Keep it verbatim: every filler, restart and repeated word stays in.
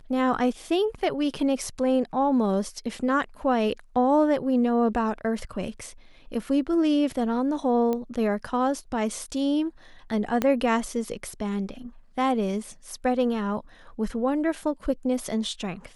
Now, I think that we can explain almost, if not quite, all that we know about earthquakes, if we believe that on the whole they are caused by steam and other gases expanding, that is, spreading out with wonderful quickness and strength.